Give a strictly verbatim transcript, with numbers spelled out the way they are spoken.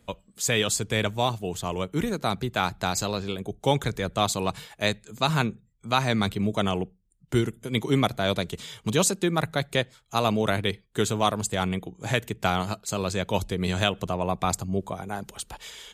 se ei ole se teidän vahvuusalue. Yritetään pitää tämä sellaisella niin kuin konkretiatasolla, että vähän vähemmänkin mukana ollut pyr- niin kuin ymmärtää jotenkin. Mutta jos et ymmärrä kaikkea, älä murehdi. Kyllä se varmasti on niin kuin hetkittäin sellaisia kohtia, mihin on helppo tavallaan päästä mukaan ja näin poispäin.